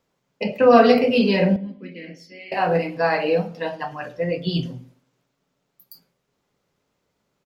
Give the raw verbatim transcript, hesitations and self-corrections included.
Es probable que Guillermo apoyase a Berengario tras la muerte de Guido.